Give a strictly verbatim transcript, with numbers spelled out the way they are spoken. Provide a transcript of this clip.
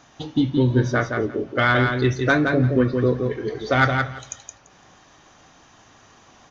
tipos de saco vocal están compuestos de dos sacos.